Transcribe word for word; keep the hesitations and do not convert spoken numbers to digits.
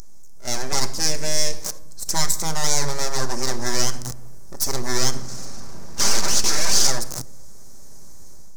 Uh, we got a K V, turn, turn around and then we'll hit him here. Let's hit him here.